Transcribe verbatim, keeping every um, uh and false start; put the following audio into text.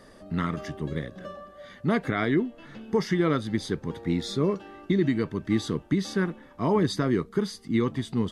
naročitog reda. Na kraju, pošiljalac bi se potpisao ili bi ga potpisao pisar, a ovaj stavio krst i otisnuo